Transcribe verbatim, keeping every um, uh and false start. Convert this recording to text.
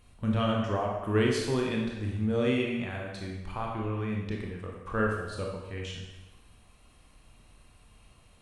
Quintana dropped gracefully into the humiliating attitude popularly indicative of prayerful supplication.